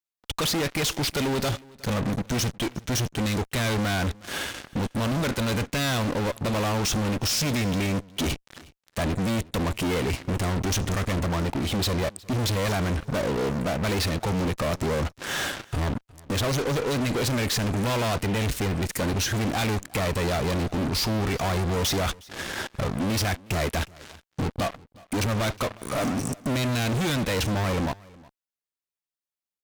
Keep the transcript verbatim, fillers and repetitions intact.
tukaisia keskusteluita, täällä on niin pysytty, pysytty niin käymään, mutta mä oon ymmärtänyt, että tämä on tavallaan ollut semmoinen niin syvin linkki, tämä niin viittomakieli, mitä on pystytty rakentamaan niin ihmisen ja ihmisen ja elämän väliseen kommunikaatioon. Ja se on niin esimerkiksi niin valaat ja delfiinit, mitkä on niin hyvin älykkäitä ja, ja niin suuriaivoisia nisäkkäitä. Mutta jos me vaikka mennään hyönteismaailmaan,